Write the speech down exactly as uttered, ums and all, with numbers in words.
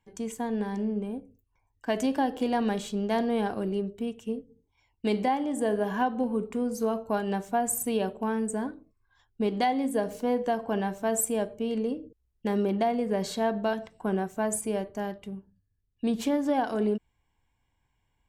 tisa na nne, katika kila mashindano ya Olimpiki, medali za dhahabu hutuzwa kwa nafasi ya kwanza, medali za fedha kwa nafasi ya pili na medali za shaba kwa nafasi ya tatu. Michezo ya Olimpiki